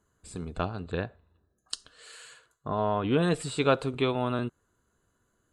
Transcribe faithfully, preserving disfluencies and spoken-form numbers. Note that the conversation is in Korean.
있습니다. 현재 어, 유엔에스씨 같은 경우는